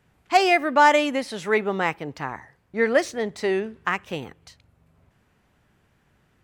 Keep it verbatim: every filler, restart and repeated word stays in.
Hey everybody, this is Reba McEntire. You're listening to I Can't.